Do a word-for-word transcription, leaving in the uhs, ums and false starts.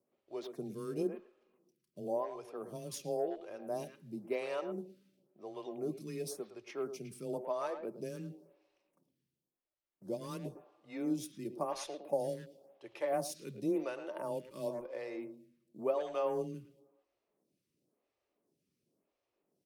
was converted along with her household, and that began the little nucleus of the church in Philippi. But then God used the Apostle Paul to cast a demon out of a well-known